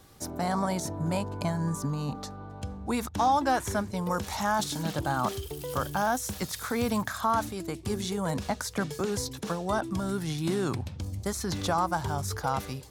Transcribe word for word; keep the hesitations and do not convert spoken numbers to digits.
Families make ends meet. We've all got something we're passionate about. For us, it's creating coffee that gives you an extra boost for what moves you. This is Java House Coffee.